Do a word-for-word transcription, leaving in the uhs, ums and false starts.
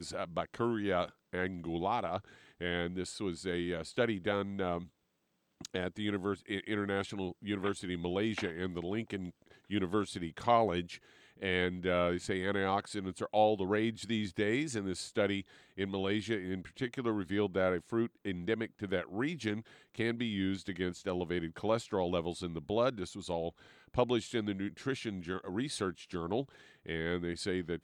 uh, Bakuria angulata, and this was a uh, study done um, at the Univers- International University of Malaysia and the Lincoln University College. And uh, they say antioxidants are all the rage these days. And this study in Malaysia in particular revealed that a fruit endemic to that region can be used against elevated cholesterol levels in the blood. This was all published in the Nutrition Research Journal. And they say that